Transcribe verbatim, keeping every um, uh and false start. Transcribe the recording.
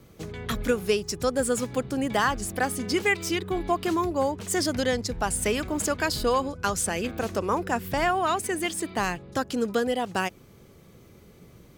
Aproveite todas as oportunidades para se divertir com o Pokémon Go, seja durante o passeio com seu cachorro, ao sair para tomar um café ou ao se exercitar. Toque no banner abaixo.